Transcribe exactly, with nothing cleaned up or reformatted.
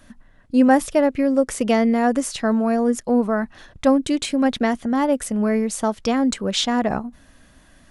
You must get up your looks again now this turmoil is over. Don't do too much mathematics and wear yourself down to a shadow.